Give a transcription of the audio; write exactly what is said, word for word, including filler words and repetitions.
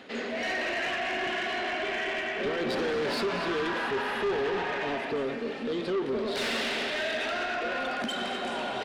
Drysdale seventy-eight for four after eight overs.